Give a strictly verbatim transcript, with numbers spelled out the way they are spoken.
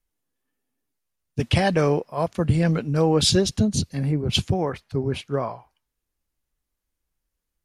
The Caddo offered him no assistance and he was forced to withdraw.